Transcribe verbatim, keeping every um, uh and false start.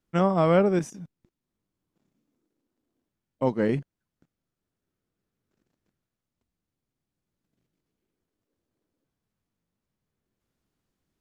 No, a ver, des- ok.